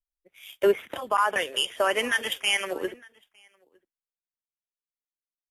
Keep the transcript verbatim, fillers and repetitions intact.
it was still bothering me. So I didn't understand what was